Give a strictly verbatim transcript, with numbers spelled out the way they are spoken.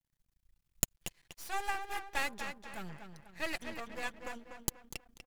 Sɔla ƒe ta dzo kãŋ hele ŋgɔgbea kpɔm.